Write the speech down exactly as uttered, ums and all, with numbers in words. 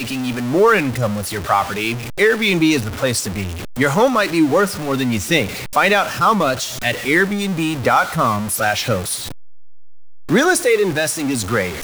making even more income with your property, Airbnb is the place to be. Your home might be worth more than you think. Find out how much at airbnb dot com slash host. Real estate investing is great,